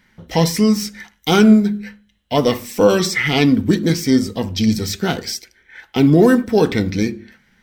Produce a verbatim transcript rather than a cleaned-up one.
apostles and are the first-hand witnesses of Jesus Christ. And more importantly,